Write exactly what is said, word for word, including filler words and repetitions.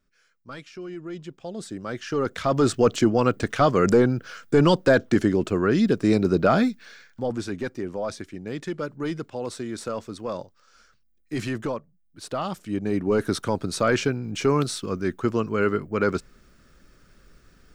Make sure you read your policy. Make sure it covers what you want it to cover. Then they're not that difficult to read at the end of the day. Obviously, get the advice if you need to, but read the policy yourself as well. If you've got staff, you need workers' compensation insurance or the equivalent, wherever, whatever.